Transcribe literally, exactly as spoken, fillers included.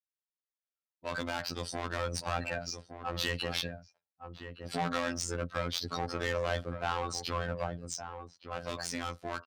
Welcome back to the Four Gardens Podcast. I'm Jake Isham. Four Gardens is an approach to cultivate a life of balance, joy, and abundance by focusing on four